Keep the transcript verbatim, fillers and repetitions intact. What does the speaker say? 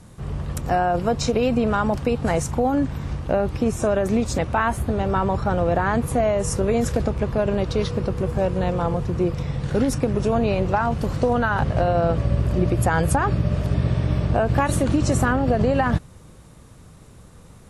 V čredi imamo petnajst konj, ki so različne pasme, imamo hanoverance, slovenske toplokrvne, češke toplokrvne, imamo tudi ruske budžonije in dva avtohtona lipicanca. Kar se tiče samega dela